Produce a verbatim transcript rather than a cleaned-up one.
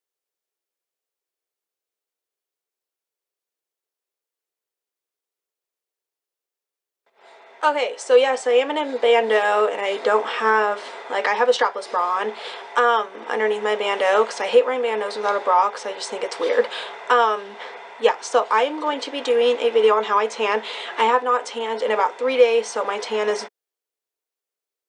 Okay, so yes, I am in a bandeau, and I don't have, like, I have a strapless bra on, um, underneath my bandeau, because I hate wearing bandeaus without a bra, because I just think it's weird. Um, yeah, so I am going to be doing a video on how I tan. I have not tanned in about three days, so my tan is